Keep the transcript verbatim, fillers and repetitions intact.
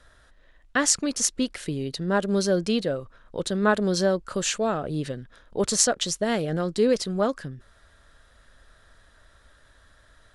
Ask me to speak for you to Mademoiselle Didot, or to Mademoiselle Cauchois even, or to such as they, and I'll do it and welcome.